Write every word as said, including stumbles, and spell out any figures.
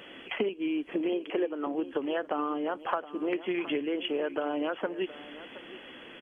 세기 스미 텔레비전 나오고 좀야다 야 파츠네 주제레 셔야다 야 삼지